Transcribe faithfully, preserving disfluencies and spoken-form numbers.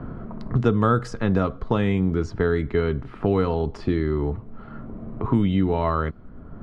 the Mercs end up playing this very good foil to who you are